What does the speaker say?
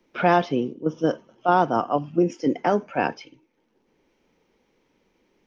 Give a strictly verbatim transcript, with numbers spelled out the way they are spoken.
Prouty was the father of Winston L. Prouty.